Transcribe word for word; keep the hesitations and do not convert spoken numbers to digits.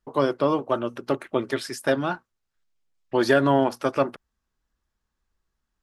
poco de todo cuando te toque cualquier sistema, pues ya no está tan